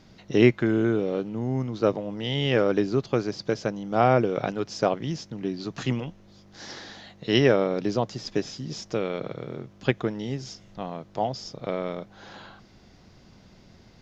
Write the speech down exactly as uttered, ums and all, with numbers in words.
et que euh, nous, nous avons mis euh, les autres espèces animales à notre service, nous les opprimons. Et euh, les antispécistes euh, préconisent, euh, pensent euh,